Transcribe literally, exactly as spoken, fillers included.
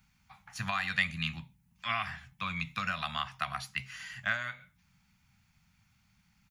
se vaan jotenkin niin kuin, ah, toimi todella mahtavasti. Öö,